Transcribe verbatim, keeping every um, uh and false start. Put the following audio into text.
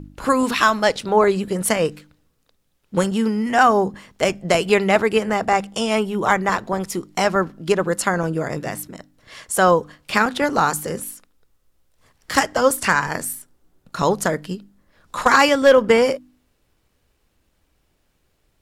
prove how much more you can take when you know that, that you're never getting that back and you are not going to ever get a return on your investment. So count your losses, cut those ties, cold turkey, cry a little bit,